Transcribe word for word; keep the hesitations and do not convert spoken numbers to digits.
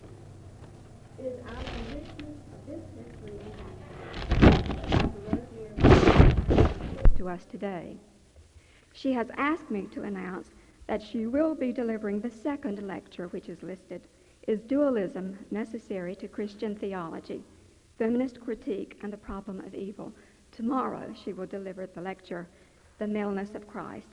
Is our position distinctly impacted to us today? She has asked me to announce that she will be delivering the second lecture, which is listed, Is Dualism Necessary to Christian Theology? Feminist Critique and the Problem of Evil. Tomorrow she will deliver the lecture, The Maleness of Christ.